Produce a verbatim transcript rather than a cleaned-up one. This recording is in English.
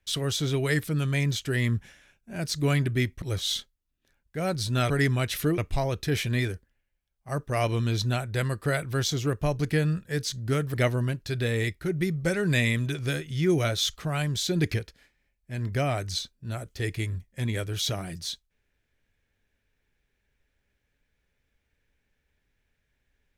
sources away from the mainstream, that's going to be fruitless. God's not pretty much fruit a politician either. Our problem is not Democrat versus Republican. It's good government today could be better named the U S crime syndicate, and God's not taking any other sides.